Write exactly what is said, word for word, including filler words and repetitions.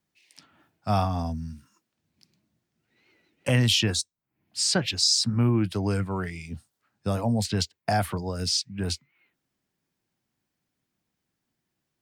Um, and it's just such a smooth delivery, like almost just effortless, just